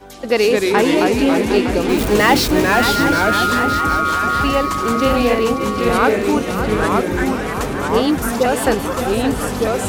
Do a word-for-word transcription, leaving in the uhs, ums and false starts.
national engineering Nagpur AIIMS person